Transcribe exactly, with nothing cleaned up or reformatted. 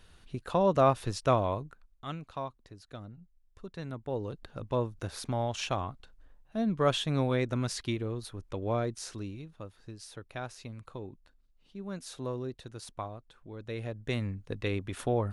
He called off his dog, uncocked his gun, put in a bullet above the small shot, and brushing away the mosquitoes with the wide sleeve of his Circassian coat, he went slowly to the spot where they had been the day before.